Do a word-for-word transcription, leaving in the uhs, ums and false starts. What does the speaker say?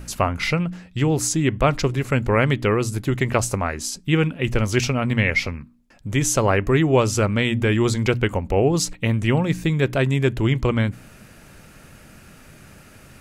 this function, you will see a bunch of different parameters that you can customize, even a transition animation. This uh, library was uh, made uh, using Jetpack Compose, and the only thing that I needed to implement